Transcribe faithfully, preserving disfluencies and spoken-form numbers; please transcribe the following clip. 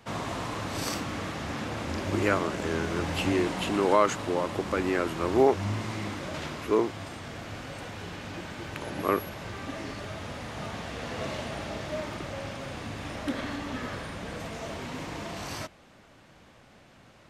Regarde, un petit, un petit orage pour accompagner Aznavour. Normal.